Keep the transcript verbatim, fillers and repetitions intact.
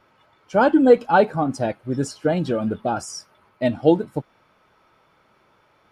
Try to make eye contact with a stranger on the bus, and hold it for